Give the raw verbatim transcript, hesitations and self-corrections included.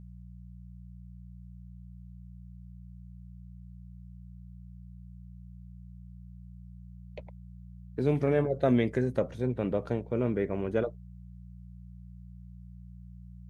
Es un problema también que se está presentando acá en Colombia, digamos, ya la...